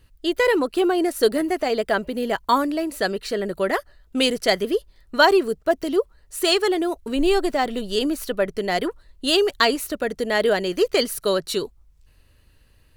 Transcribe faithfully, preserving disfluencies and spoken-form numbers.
ఇతర ముఖ్యమైన సుగంధ తైల కంపెనీల ఆన్లైన్ సమీక్షలను కూడా మీరు చదివి, వారి ఉత్పత్తులు, సేవలను వినియోగదారులు ఏమి ఇష్టపడుతున్నారు, ఏమి అయిష్టపడుతున్నారు అనేది తెలుసుకోవచ్చు.